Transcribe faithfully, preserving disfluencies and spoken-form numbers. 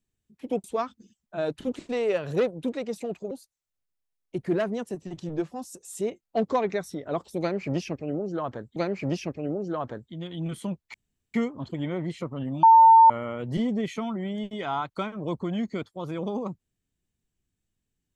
tout au soir, euh, toutes, les toutes les questions ont trouvé et que l'avenir de cette équipe de France, c'est encore éclairci. Alors qu'ils sont quand même vice-champions du monde, je le rappelle. Quand même vice-champions du monde, je le rappelle. Ils ne, ils ne sont que, entre guillemets, vice-champions du monde. Euh, Didier Deschamps, lui, a quand même reconnu que trois zéro…